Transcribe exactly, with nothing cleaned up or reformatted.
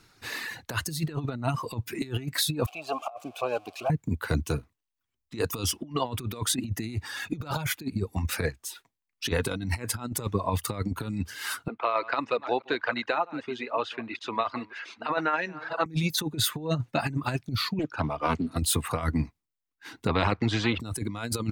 dachte sie darüber nach, ob Erik sie auf diesem Abenteuer begleiten könnte. Die etwas unorthodoxe Idee überraschte ihr Umfeld. Sie hätte einen Headhunter beauftragen können, ein paar kampferprobte Kandidaten für sie ausfindig zu machen. Aber nein, Amelie zog es vor, bei einem alten Schulkameraden anzufragen. Dabei hatten sie sich nach der gemeinsamen